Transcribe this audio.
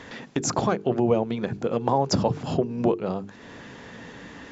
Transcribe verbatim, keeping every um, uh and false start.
it's quite overwhelming leh, the amount of homework ah